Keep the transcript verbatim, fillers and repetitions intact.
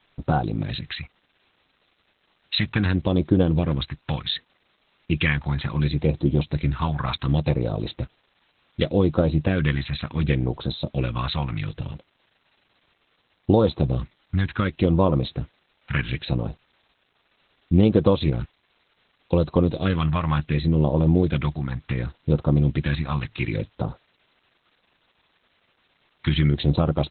päällimmäiseksi. Sitten hän pani kynän varovasti pois, ikään kuin se olisi tehty jostakin hauraasta materiaalista, ja oikaisi täydellisessä ojennuksessa olevaa solmiotaan. Loistavaa, nyt kaikki on valmista, Fredrik sanoi. Niinkö tosiaan? Oletko nyt aivan varma, ettei sinulla ole muita dokumentteja, jotka minun pitäisi allekirjoittaa? Kysymyksen sarkastisesti